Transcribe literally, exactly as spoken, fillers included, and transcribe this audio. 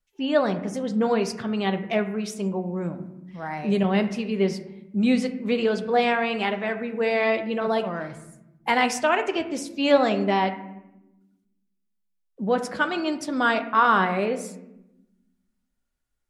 feeling, because there was noise coming out of every single room. Right. You know, M T V, there's music videos blaring out of everywhere, you know, like, of course. And I started to get this feeling that what's coming into my eyes